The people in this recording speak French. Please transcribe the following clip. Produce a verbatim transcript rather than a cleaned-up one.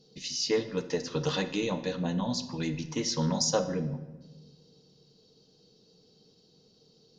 L'artificiel doit être dragué en permanence pour éviter son ensablement.